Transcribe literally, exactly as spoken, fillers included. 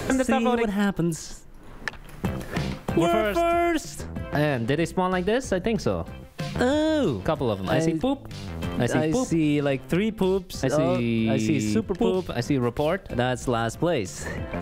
See what happens. We're, We're first. first. And did they spawn like this? I think so. Oh, a couple of them. I, I see poop. I see I poop. see like three poops. I see. Oh, I see super poop. poop. I see report. That's last place.